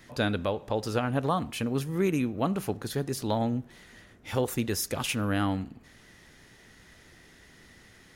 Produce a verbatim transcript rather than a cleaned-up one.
down to Balthazar and had lunch. And it was really wonderful because we had this long, healthy discussion around